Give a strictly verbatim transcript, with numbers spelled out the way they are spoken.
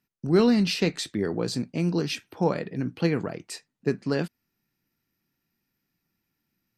William Shakespeare was an English poet and playwright that lived